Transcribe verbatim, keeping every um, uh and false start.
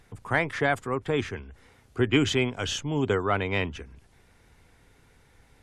of crankshaft rotation, producing a smoother running engine.